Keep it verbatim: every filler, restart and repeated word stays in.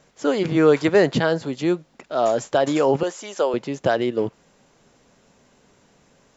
So if you were given a chance would you uh study overseas or would you study lo~